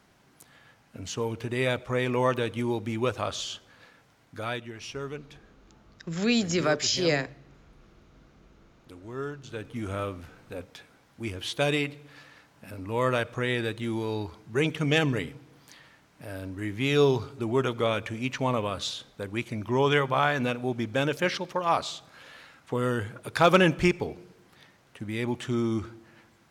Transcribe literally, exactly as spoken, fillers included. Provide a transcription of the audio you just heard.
And so today I pray, Lord, that you will be with us. Guide your servant. Выйди вообще. The words that you have, that we have studied. And Lord, I pray that you will bring to memory and reveal the Word of God to each one of us, that we can grow thereby and that it will be beneficial for us, for a covenant people, to be able to